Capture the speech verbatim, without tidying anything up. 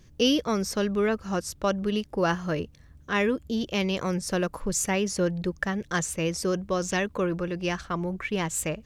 এই অঞ্চলবোৰক হটস্পট বুলি কোৱা হয় আৰু ই এনে অঞ্চলক সূচায় য'ত দোকান আছে য'ত বজাৰ কৰিবলগীয়া সামগ্ৰী আছে।